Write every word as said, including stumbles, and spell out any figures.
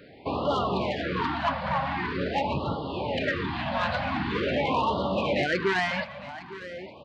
Hi, Grace.